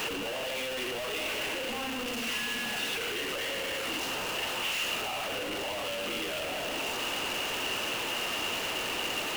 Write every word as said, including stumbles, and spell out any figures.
Good morning, everybody. Good morning. Certainly. I don't want to be uh,